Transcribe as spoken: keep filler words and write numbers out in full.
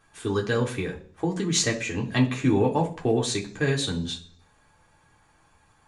Philadelphia, for the reception and cure of poor sick persons.